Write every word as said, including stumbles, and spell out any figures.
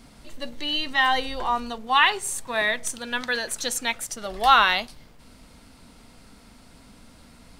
the b value on the y squared, so the number that's just next to the y,